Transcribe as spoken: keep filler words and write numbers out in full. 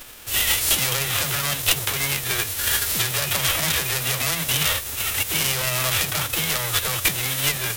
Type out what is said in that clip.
qu'il y aurait simplement une petite poignée de, de dates en France, c'est-à-dire moins de dix, et on en fait partie, on va savoir que des milliers de,